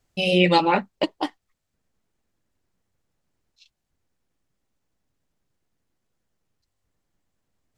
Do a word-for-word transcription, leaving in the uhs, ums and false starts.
Mi mamá.